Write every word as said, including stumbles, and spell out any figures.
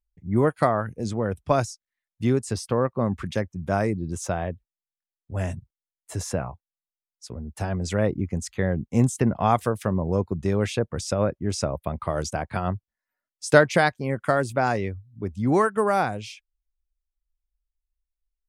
your car is worth. Plus, view its historical and projected value to decide when to sell. So when the time is right, you can secure an instant offer from a local dealership or sell it yourself on cars dot com. Start tracking your car's value with your garage